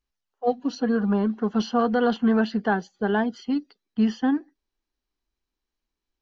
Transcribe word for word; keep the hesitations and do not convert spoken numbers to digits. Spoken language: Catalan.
Fou posteriorment professor de les universitats de Leipzig, Giessen.